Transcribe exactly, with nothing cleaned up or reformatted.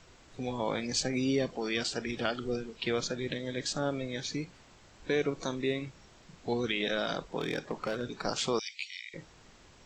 como en esa guía podía salir algo de lo que iba a salir en el examen y así, pero también podría, podía tocar el caso de que